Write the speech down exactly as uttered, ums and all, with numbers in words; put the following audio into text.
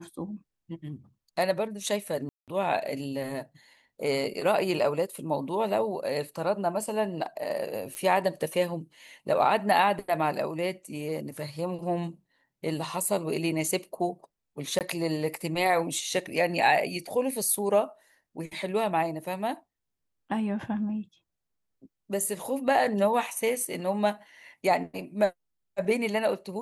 نفسهم. مم. انا برضو شايفه ان موضوع ال- آه، رأي الأولاد في الموضوع، لو آه، افترضنا مثلا آه، في عدم تفاهم، لو قعدنا قعدة مع الأولاد ي- نفهمهم إيه اللي حصل وإيه اللي يناسبكم والشكل الاجتماعي ومش الشكل، يعني ع- يدخلوا في الصورة ويحلوها معانا، فاهمة؟ ايوه فهميكي. بس الخوف بقى ان هو احساس ان هم يعني ما بين اللي انا قلته